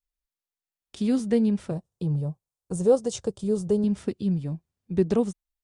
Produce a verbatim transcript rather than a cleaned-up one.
Кьюз де нимфе им'ю. Звездочка Кьюз де нимфе им'ю. Бедро